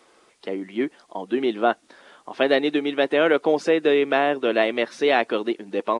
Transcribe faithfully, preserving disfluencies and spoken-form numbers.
qui a eu lieu en deux mille vingt. En fin d'année deux mille vingt et un, le Conseil des maires de la M R C a accordé une dépense